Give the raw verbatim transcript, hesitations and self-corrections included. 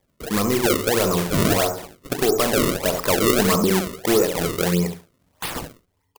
Usimamizi wa fedha na utawala uko upande wa kaskazini mwa Benki Kuu ya Tanzania.